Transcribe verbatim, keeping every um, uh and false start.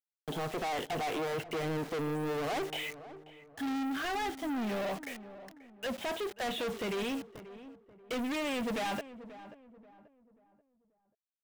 talk about, about your experience in New York. Um, highlights in New York. It's such a special city. It really is about